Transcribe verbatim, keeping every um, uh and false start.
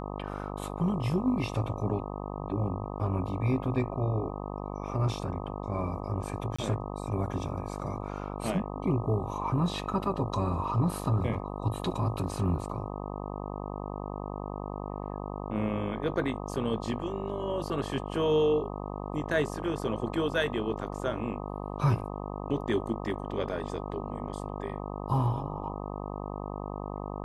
そこの準備したところを、あの、ディベートでこう、話したりとか、あの、説得したりはい。するわけじゃないですか。はそのい。時にこう、話し方とか、話すためのええ。コツとかあったりするんですか？うーん、やっぱりその自分のその主張に対するその補強材料をたくさんはい。持っておくっていうことが大事だと思いますので、あ